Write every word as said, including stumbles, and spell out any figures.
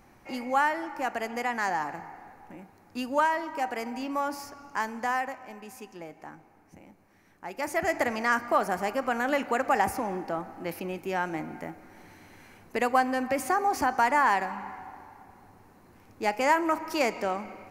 igual que aprender a nadar, ¿sí? Igual que aprendimos a andar en bicicleta, ¿sí? Hay que hacer determinadas cosas, hay que ponerle el cuerpo al asunto, definitivamente. Pero cuando empezamos a parar y a quedarnos quietos,